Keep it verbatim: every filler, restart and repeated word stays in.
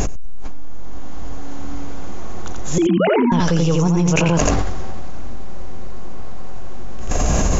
Заебал нахуй ебаный в рот.